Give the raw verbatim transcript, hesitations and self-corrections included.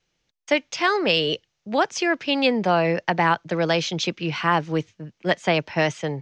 So tell me, what's your opinion though about the relationship you have with, let's say, a person?